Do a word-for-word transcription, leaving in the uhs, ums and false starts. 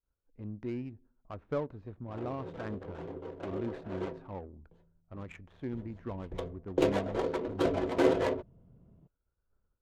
Indeed, I felt as if my last anchor were loosening its hold, and I should soon be driving with the wind.